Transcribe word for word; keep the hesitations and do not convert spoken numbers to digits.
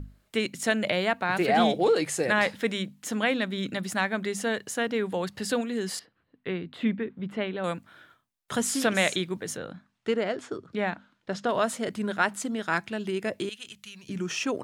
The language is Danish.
Det, sådan er jeg bare. Det fordi, er overhovedet ikke sandt. Nej, fordi som regel, når vi, når vi snakker om det, så, så er det jo vores personlighedstype, øh, vi taler om, præcis, som er egobaseret. Det er det altid. Ja. Der står også her, at din ret til mirakler ligger ikke i dine illusioner,